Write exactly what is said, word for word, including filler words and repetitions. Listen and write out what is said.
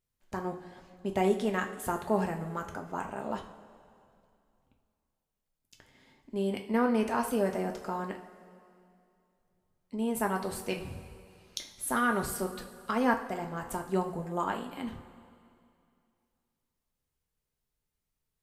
mitä ikinä sä oot kohdannut matkan varrella. Niin ne on niitä asioita, jotka on niin sanotusti saanut sut ajattelemaan, että sä oot jonkunlainen.